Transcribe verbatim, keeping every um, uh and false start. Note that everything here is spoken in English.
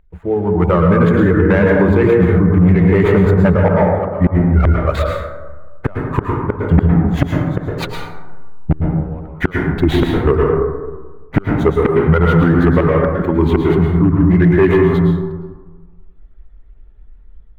Forward with our Ministry of Evangelization through Communications and all you have us. Ministries of Evangelization through Communications.